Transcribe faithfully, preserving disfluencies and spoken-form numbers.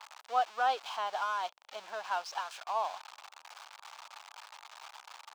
What right had I in her house after all?